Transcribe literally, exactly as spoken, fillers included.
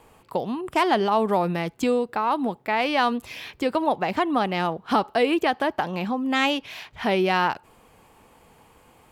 cũng khá là lâu rồi mà chưa có một cái um, chưa có một bạn khách mời nào hợp ý cho tới tận ngày hôm nay. Thì uh,